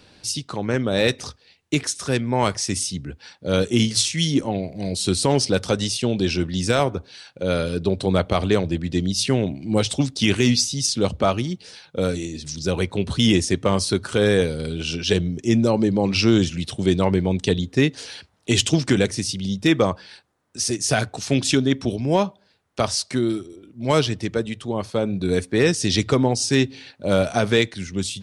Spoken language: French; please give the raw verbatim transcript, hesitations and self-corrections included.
réussit quand même à être extrêmement accessible. Euh, et il suit en, en ce sens la tradition des jeux Blizzard euh, dont on a parlé en début d'émission. Moi, je trouve qu'ils réussissent leur pari. Euh, et vous aurez compris, et c'est pas un secret, euh, j'aime énormément le jeu et je lui trouve énormément de qualité. Et je trouve que l'accessibilité, ben, c'est, ça a fonctionné pour moi. Parce que moi, j'étais pas du tout un fan de F P S et j'ai commencé euh, avec, je me suis